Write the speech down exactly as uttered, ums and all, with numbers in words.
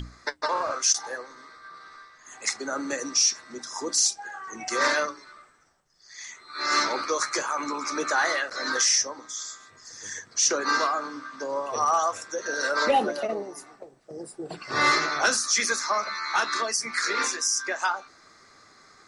vorstellen. Ich bin ein Mensch mit Chutzpe und Geld. Ich hab doch gehandelt mit Eier in der Schommes. Schön lang da auf der Welt. Als Jesus hat eine große Krise gehabt,